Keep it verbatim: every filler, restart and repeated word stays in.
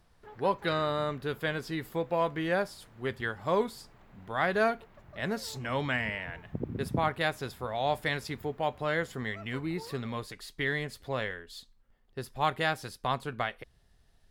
Welcome to Fantasy Football B S with your hosts, Bryduck and the Snowman. This podcast is for all fantasy football players, from your newbies to the most experienced players. This podcast is sponsored by